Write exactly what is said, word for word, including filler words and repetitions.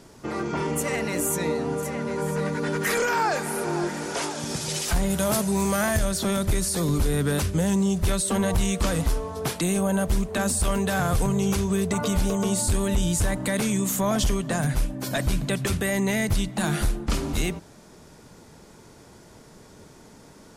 I double my house for your kiss, oh baby. Many girls wanna decoy. They wanna put us under. Only you will they giving me solace. I carry you for shoulder. Addicted to Benedita.